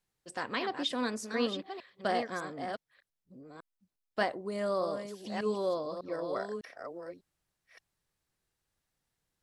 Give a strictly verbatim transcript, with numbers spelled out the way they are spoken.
that might not be shown on screen, but um, but will fuel your work.